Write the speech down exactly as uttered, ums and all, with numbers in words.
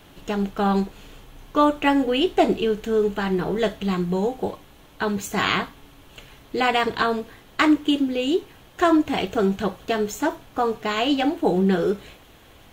chăm con. Cô trân quý tình yêu thương và nỗ lực làm bố của ông xã. Là đàn ông, anh Kim Lý không thể thuần thục chăm sóc con cái giống phụ nữ